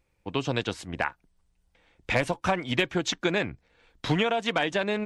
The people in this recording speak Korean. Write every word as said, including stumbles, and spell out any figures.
도 전해졌습니다. 배석한 이 대표 측근은 분열하지 말자는